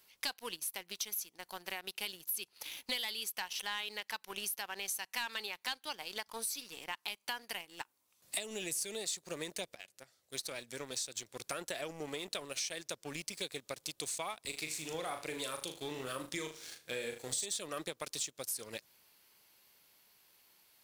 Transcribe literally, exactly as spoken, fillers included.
Capolista il vice sindaco Andrea Michalizzi. Nella lista Schlein, capolista Vanessa Camani, accanto a lei la consigliera Etta Andrella. È un'elezione sicuramente aperta, questo è il vero messaggio importante, è un momento, è una scelta politica che il partito fa e che finora ha premiato con un ampio eh, consenso e un'ampia partecipazione.